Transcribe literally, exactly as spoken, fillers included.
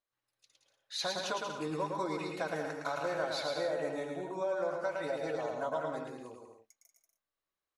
Santxok Bilboko hiritarren harrera sarearen helburua lorgarria dela nabarmendu du.